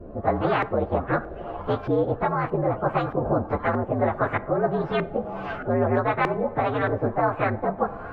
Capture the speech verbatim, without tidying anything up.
Tal día, por ejemplo, es que estamos haciendo las cosas en conjunto, estamos haciendo las cosas con los dirigentes, con los locatarios, para que los resultados sean tan positivos.